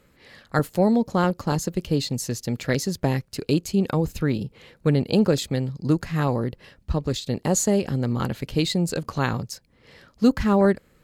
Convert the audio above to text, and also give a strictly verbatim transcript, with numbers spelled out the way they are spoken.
Our formal cloud classification system traces back to eighteen oh three, when an Englishman, Luke Howard, published an essay on the modifications of clouds. Luke Howard